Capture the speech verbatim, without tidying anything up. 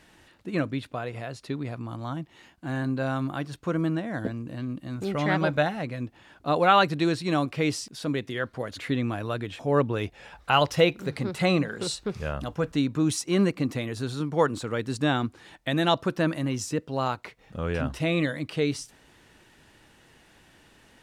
You know, Beachbody has too. We have them online, and um, I just put them in there and and, and throw them in my bag. And uh, what I like to do is, you know, in case somebody at the airport is treating my luggage horribly, I'll take the containers. yeah. I'll put the Boosts in the containers. This is important, so write this down. And then I'll put them in a Ziploc oh, yeah. container in case.